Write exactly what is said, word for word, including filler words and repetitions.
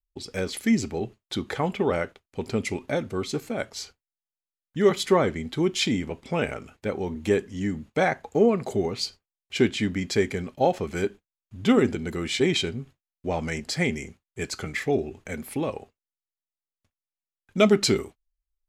as feasible to counteract potential adverse effects. You are striving to achieve a plan that will get you back on course should you be taken off of it during the negotiation while maintaining its control and flow. Number two,